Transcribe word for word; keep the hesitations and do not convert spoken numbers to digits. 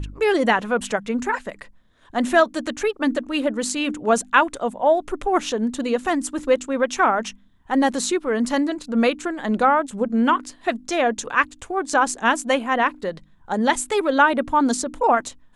merely that of obstructing traffic, and felt that the treatment that we had received was out of all proportion to the offence with which we were charged, and that the superintendent, the matron, and guards would not have dared to act towards us as they had acted, unless they relied upon the support